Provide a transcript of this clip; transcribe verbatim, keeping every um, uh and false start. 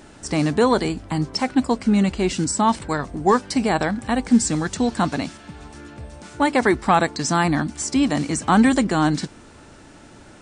Sustainability and technical communication software work together at a consumer tool company. Like every product designer, Stephen is under the gun to